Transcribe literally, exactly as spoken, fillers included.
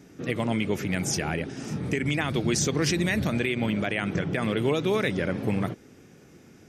economico-finanziaria. Terminato questo procedimento andremo in variante al piano regolatore con una